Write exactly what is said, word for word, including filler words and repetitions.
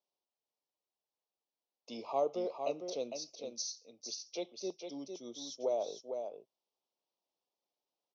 The harbor, the harbor entrance, entrance restricted, restricted due to swell. swell.